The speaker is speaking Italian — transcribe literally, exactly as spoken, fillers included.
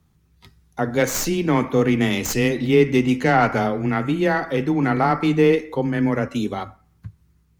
A Gassino Torinese gli è dedicata una via ed una lapide commemorativa.